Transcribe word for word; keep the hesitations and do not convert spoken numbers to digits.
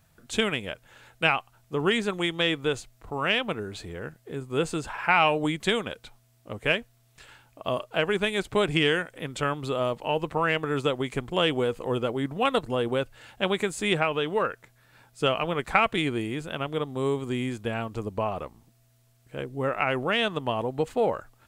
tuning it. Now, the reason we made this parameters here is this is how we tune it, okay? Uh, everything is put here in terms of all the parameters that we can play with or that we'd want to play with, and we can see how they work. So I'm going to copy these, and I'm going to move these down to the bottom, okay, where I ran the model before.